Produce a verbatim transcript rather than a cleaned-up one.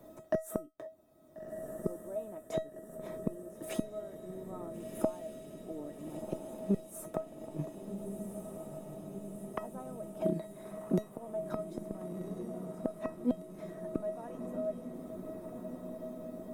asleep. Low brain activity means fewer neurons firing, or in my case, misfiring. As I awaken, before my conscious mind realizes what's happening, my body is already